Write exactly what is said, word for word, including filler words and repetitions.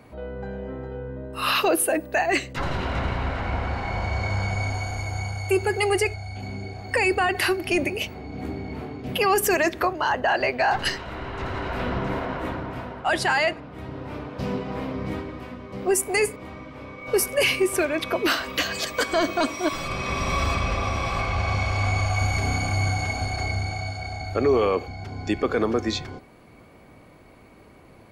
हो सकता है। दीपक ने मुझे कई बार धमकी दी कि वो सूरज को मार डालेगा, और शायद उसने उसने ही सूरज को मार डाला। अनु, दीपक का नंबर दीजिए।